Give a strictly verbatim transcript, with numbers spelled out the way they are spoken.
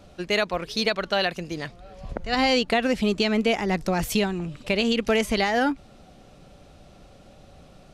Soltera por gira por toda la Argentina. ¿Te vas a dedicar definitivamente a la actuación? ¿Querés ir por ese lado?